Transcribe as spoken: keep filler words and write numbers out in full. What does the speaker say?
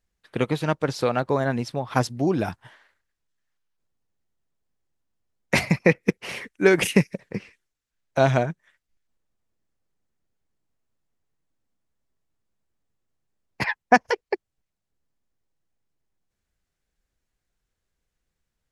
Creo que es una persona con enanismo Hasbula. Lo que... Ajá.